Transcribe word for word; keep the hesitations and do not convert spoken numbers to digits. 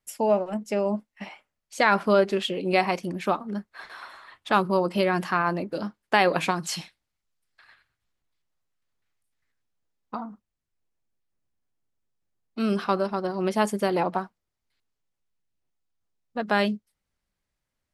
错了，就唉，下坡就是应该还挺爽的，上坡我可以让他那个带我上去。好，嗯，好的好的，我们下次再聊吧，拜拜。